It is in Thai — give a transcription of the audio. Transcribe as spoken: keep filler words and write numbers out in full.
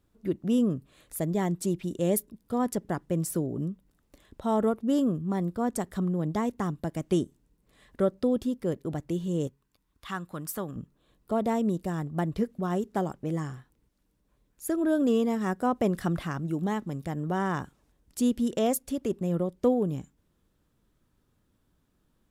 หยุดวิ่งสัญญาณ จี พี เอส ก็จะปรับเป็นศูนย์พอรถวิ่งมันก็จะคำนวณได้ตามปกติรถตู้ที่เกิดอุบัติเหตุทางขนส่งก็ได้มีการบันทึกไว้ตลอดเวลาซึ่งเรื่องนี้นะคะก็เป็นคำถามอยู่มากเหมือนกันว่า จี พี เอส ที่ติดในรถตู้เนี่ย